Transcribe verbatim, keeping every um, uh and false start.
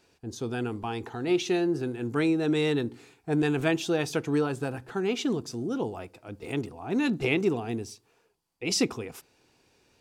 And so then I'm buying carnations and, and bringing them in. And, and then eventually I start to realize that a carnation looks a little like a dandelion. A dandelion is basically a